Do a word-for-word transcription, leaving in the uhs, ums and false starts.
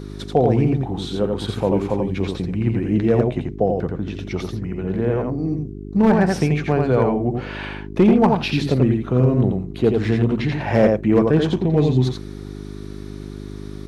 polêmicos, já que você falou e falou de Justin Bieber, ele é o que? Pop, eu acredito, Justin Bieber. Ele é um... não é recente, mas é algo... Tem um artista americano que é do gênero de rap, eu até escutei umas músicas